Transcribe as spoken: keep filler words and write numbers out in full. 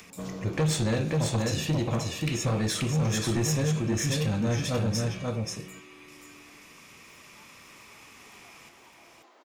Le personnel, personnel philippin servait souvent jusqu'au décès, jusqu'au décès, jusqu'à un âge avancé.